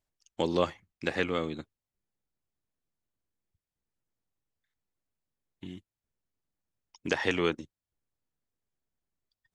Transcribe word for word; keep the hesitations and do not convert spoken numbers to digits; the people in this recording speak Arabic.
والله ده حلو قوي ده. مم. ده حلوة دي.